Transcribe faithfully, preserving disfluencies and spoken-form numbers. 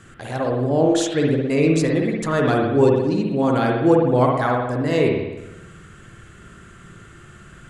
I had a long string of names, and every time I would leave one, I would mark out the name.